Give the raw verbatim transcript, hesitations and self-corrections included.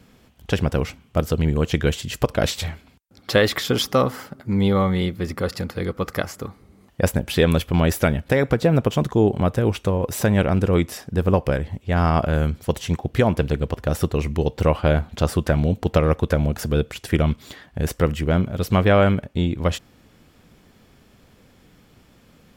Cześć Mateusz, bardzo mi miło Cię gościć w podcaście. Cześć Krzysztof, miło mi być gościem Twojego podcastu. Jasne, przyjemność po mojej stronie. Tak jak powiedziałem na początku, Mateusz to senior Android developer. Ja w odcinku piątym tego podcastu, to już było trochę czasu temu, półtora roku temu, jak sobie przed chwilą sprawdziłem, rozmawiałem i właśnie